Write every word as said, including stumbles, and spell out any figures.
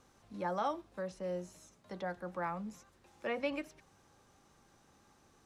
yellow versus the darker browns, but I think it's